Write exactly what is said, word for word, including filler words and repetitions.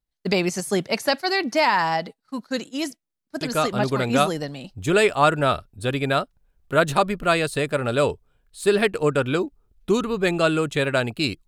the babies to sleep, except for their dad, who could ease, put them to sleep much more easily than me. July ఆరున జరిగిన ప్రజాభిప్రాయ సేకరణలో సిల్హెట్ ఓటర్లు తూర్పు బెంగాల్లో చేరడానికి